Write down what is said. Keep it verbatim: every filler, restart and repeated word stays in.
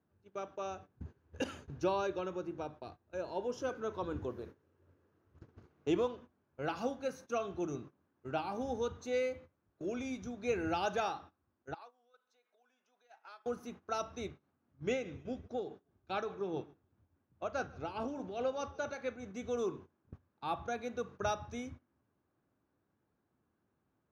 বাপ্পা, জয় গণপতি বাপ্পা, অবশ্যই আপনারা কমেন্ট করবেন। এবং রাহুকে স্ট্রং করুন। রাহু হচ্ছে কলিযুগের রাজা, রাহু হচ্ছে কলিযুগে আকস্মিক প্রাপ্তির মেন মুখ্য কারক গ্রহ, অর্থাৎ রাহুর বলবত্তাটাকে বৃদ্ধি করুন, আপনার কিন্তু প্রাপ্তি